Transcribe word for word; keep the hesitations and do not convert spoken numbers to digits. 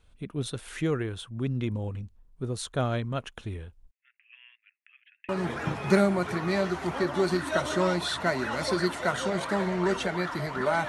It was a furious, windy morning, with a sky much clear. Um drama tremendo porque duas edificações caíram. Essas edificações estão num loteamento irregular.